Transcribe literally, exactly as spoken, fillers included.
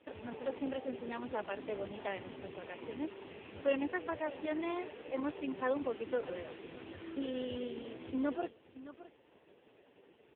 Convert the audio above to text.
Nosotros siempre os enseñamos la parte bonita de nuestras vacaciones, pero en estas vacaciones hemos pinchado un poquito todo. Y no por, no por